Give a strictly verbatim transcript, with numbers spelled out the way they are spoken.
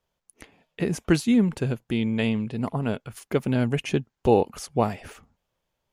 It is presumed to have been named in honor of Governor Richard Bourke's wife.